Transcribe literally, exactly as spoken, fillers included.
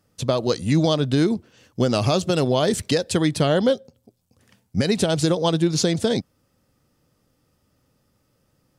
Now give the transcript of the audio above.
It's about what you want to do. When the husband and wife get to retirement, many times they don't want to do the same thing.